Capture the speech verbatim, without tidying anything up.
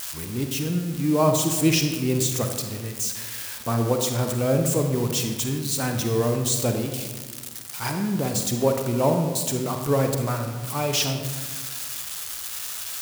Religion, you are sufficiently instructed in it by what you have learned from your tutors and your own study. And as to what belongs to an upright man, I shall...